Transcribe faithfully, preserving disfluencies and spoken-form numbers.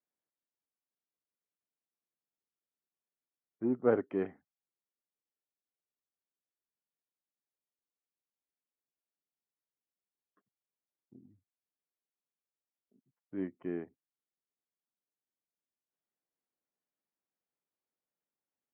Sì, perché? Mh. Sì, che